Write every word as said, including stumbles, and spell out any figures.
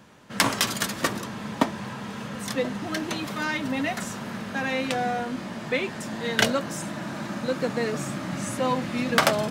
It's been twenty-five minutes that I uh, baked, and it looks, look at this, so beautiful.